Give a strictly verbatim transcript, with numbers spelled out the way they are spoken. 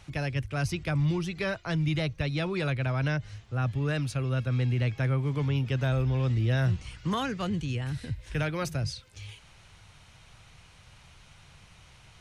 d'aquest clàssic amb música en directe. I avui a la caravana la podem saludar també en directe. Coco Comín, què tal? Molt bon dia. Molt bon dia. Què tal, com estàs?